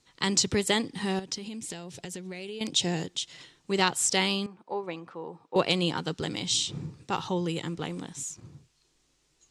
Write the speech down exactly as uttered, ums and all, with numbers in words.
and to present her to himself as a radiant church without stain or wrinkle or any other blemish, but holy and blameless.